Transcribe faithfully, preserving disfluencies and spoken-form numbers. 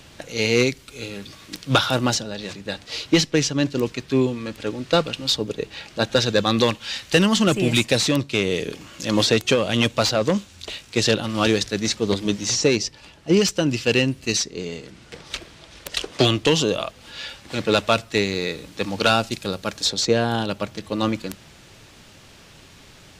eh, eh, bajar más a la realidad. Y es precisamente lo que tú me preguntabas, ¿no? Sobre la tasa de abandono. Tenemos una sí, publicación es. que hemos hecho año pasado, que es el Anuario Estadístico dos mil dieciséis. Ahí están diferentes eh, puntos, eh, por ejemplo, la parte demográfica, la parte social, la parte económica.